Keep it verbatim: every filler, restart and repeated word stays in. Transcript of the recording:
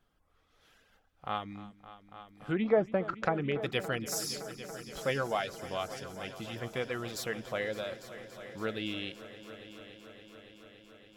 Um, who do you guys think kind of made the difference player-wise for Boston? Like, did you think that there was a certain player that really